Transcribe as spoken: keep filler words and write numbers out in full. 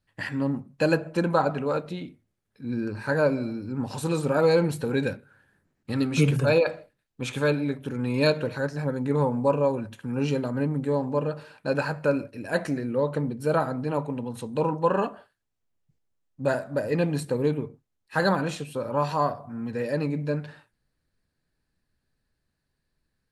احنا تلات ارباع دلوقتي الحاجه المحاصيل الزراعيه هي مستورده. يعني مش جدا. كفايه مش كفايه الالكترونيات والحاجات اللي احنا بنجيبها من بره والتكنولوجيا اللي عمالين بنجيبها من بره، لا ده حتى ال- الاكل اللي هو كان بيتزرع عندنا وكنا بنصدره لبره بق- بقينا بنستورده. حاجه معلش بصراحه مضايقاني جدا.